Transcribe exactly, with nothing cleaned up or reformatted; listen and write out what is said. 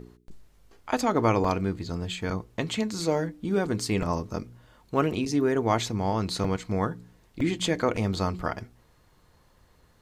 I talk about a lot of movies on this show, and chances are you haven't seen all of them. Want an easy way to watch them all and so much more? You should check out Amazon Prime.